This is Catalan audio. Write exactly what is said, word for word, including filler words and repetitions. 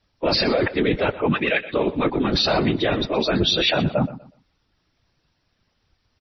La seva activitat com a director va començar a mitjans dels anys seixanta.